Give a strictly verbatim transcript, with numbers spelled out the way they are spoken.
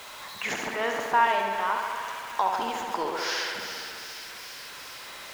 du fleuve Paraná en rive gauche.